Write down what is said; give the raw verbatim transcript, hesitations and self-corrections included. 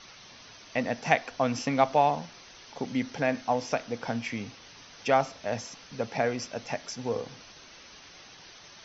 An attack on Singapore could be planned outside the country, just as the Paris attacks were.